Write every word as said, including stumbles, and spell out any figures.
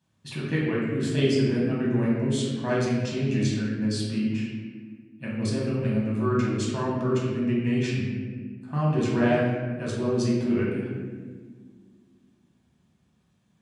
Mister Pickwick, whose face had been undergoing most surprising changes hearing this speech, and was evidently on the verge of a strong burst of indignation, calmed his wrath as well as he could.